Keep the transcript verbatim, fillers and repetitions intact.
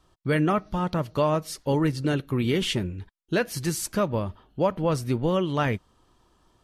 were not part of God's original creation. Let's discover what was the world like.